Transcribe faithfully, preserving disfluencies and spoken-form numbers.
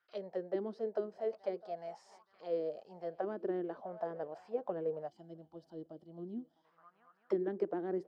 Entendemos entonces que a quienes eh, intentaba traer la Junta de Andalucía con la eliminación del impuesto de patrimonio tendrán que pagar